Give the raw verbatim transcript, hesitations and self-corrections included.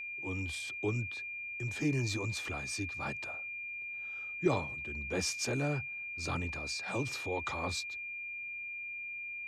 uns und empfehlen Sie uns fleißig weiter. Ja, und den Bestseller Sanitas Health Forecast